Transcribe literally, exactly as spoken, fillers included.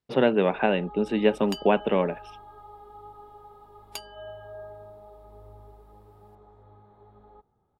horas de bajada, entonces ya son cuatro horas.